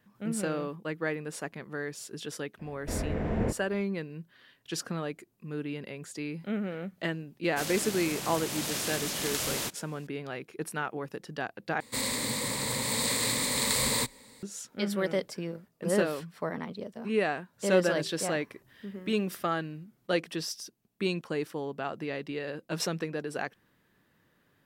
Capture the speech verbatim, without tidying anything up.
Mm-hmm. And so like writing the second verse is just like more scene setting and just kind of like moody and angsty. Mm-hmm. And yeah, basically all that you just said is true. It's like someone being like, it's not worth it to di- die. It's mm-hmm. worth it to and live so, for an idea, though. Yeah. It so then like, it's just yeah. like mm-hmm. being fun, like just being playful about the idea of something that is actually.